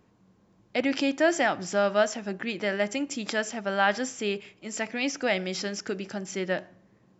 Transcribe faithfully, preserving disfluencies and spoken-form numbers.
educators and observers have agreed that letting teachers have a larger say in secondary school admissions could be considered